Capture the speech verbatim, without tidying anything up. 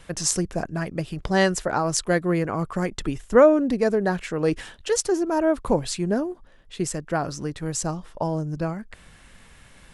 went to sleep that night making plans for Alice Greggory and Arkwright to be thrown together naturally, just as a matter of course, you know, she said drowsily to herself, all in the dark.